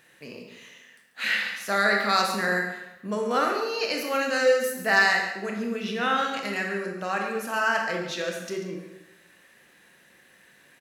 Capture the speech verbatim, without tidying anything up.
Me. Sorry, Costner. Maloney is one of those that when he was young and everyone thought he was hot, I just didn't